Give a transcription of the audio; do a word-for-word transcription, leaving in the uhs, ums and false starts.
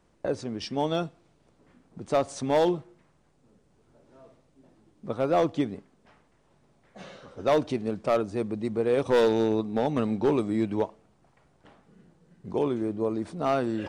עשרים ושמונה, בצד שמאל, וחז"ל כיווני. חז"ל כיווני לתאר את זה בדיברי איכול, מה אומרים גולה וידוע. גולה וידוע לפני,